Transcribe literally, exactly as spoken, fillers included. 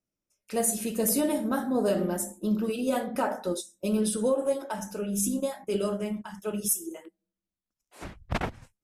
Clasificaciones más modernas incluirían cactos en el suborden Astrorhizina del orden Astrorhizida.